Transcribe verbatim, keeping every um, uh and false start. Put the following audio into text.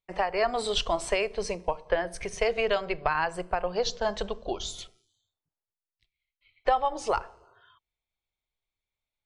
Apresentaremos os conceitos importantes que servirão de base para o restante do curso. Então, vamos lá.